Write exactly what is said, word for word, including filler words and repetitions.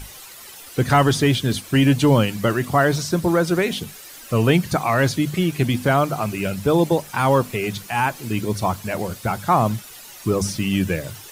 The conversation is free to join, but requires a simple reservation. The link to R S V P can be found on the Unbillable Hour page at legal talk network dot com. We'll see you there.